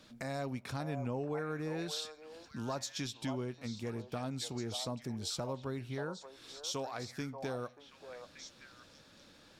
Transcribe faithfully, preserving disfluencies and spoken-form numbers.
eh, we kind of know where it is. Let's just do it and get it done so we have something to celebrate here. So I think they're